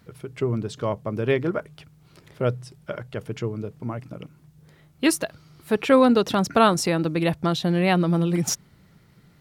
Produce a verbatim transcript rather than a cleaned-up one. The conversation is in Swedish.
förtroendeskapande regelverk för att öka förtroendet på marknaden. Just det. Förtroende och transparens är ändå begrepp man känner igen om man har